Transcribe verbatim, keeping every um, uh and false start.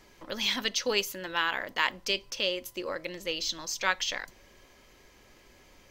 don't really have a choice in the matter. That dictates the organizational structure.